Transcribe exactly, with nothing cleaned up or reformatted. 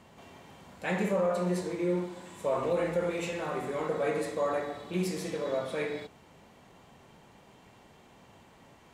Thank you for watching this video. For more information or if you want to buy this product, please visit our website